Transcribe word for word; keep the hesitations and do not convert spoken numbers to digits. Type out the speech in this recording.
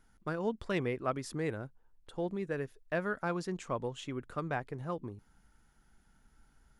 My old playmate Labismena told me that if ever I was in trouble she would come back and help me.